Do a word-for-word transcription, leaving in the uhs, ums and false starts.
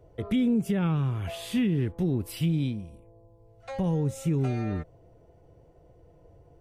兵家事不期，包休